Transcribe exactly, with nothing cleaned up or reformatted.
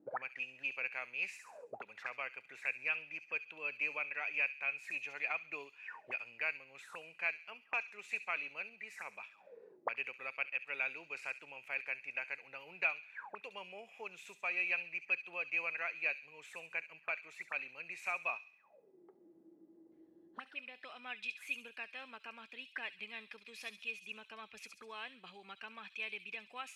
Mahkamah Tinggi pada Khamis untuk mencabar keputusan Yang di-Pertua Dewan Rakyat Tan Sri Johari Abdul yang enggan mengusungkan empat kerusi Parlimen di Sabah. Pada dua puluh lapan April lalu, Bersatu memfailkan tindakan undang-undang untuk memohon supaya Yang di-Pertua Dewan Rakyat mengusungkan empat kerusi Parlimen di Sabah. Hakim Dato' Amarjit Singh berkata Mahkamah terikat dengan keputusan kes di Mahkamah Persekutuan bahawa Mahkamah tiada bidang kuasa